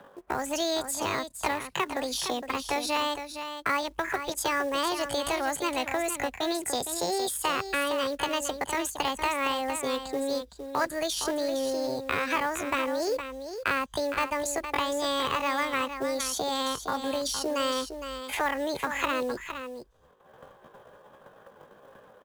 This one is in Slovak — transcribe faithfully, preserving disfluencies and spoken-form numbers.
pozrieť troška bližšie, pretože je pochopiteľné, že tieto rôzne vekové skupiny detí sa aj na internete potom stretávajú s nejakými odlišnými hrozbami a tým pádom sú pre ne relevantnejšie odlišné formy ochrany.